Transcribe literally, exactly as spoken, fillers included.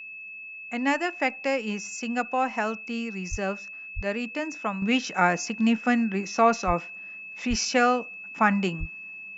Another factor is Singapore healthy reserves the returns from which are significant source of fiscal funding